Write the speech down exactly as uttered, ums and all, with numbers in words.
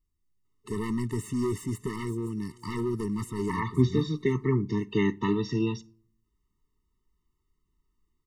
Que realmente sí existe algo, en el, algo del más allá. Ah, justo eso te iba a preguntar, que tal vez serías